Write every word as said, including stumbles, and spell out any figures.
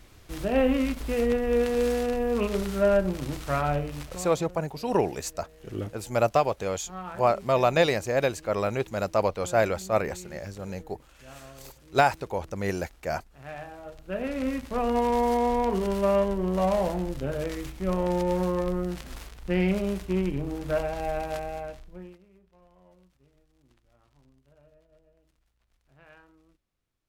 Se olisi jopa niin kuin surullista. Kyllä. Jos meidän tavoite olisi, me ollaan neljänsiä edelliskaudella ja nyt meidän tavoite on säilyä sarjassa, niin eihän se on niin kuin lähtökohta millekään.